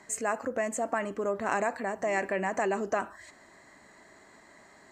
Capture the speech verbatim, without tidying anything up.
लाख रुपयांचा पाणीपुरवठा आराखडा तयार करण्यात आला होता.